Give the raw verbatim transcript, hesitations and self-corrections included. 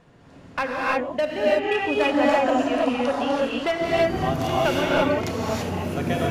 আৰু W F D পূজাৰ